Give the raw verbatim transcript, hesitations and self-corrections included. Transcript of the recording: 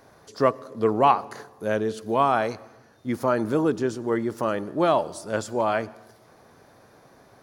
struck the rock. That is why you find villages where you find wells. That's why